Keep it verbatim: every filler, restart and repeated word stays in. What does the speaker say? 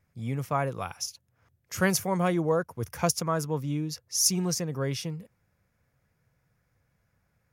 unified at last. Transform how you work with customizable views, seamless integration,